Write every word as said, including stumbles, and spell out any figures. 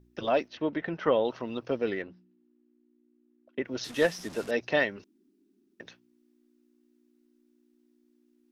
The lights will be controlled from the pavilion. It was suggested that they came